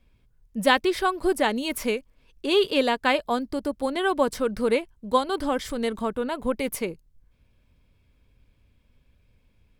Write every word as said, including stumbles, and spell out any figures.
জাতিসংঘ জানিয়েছে, এই এলাকায় অন্তত পনেরো বছর ধরে গণধর্ষণের ঘটনা ঘটেছে।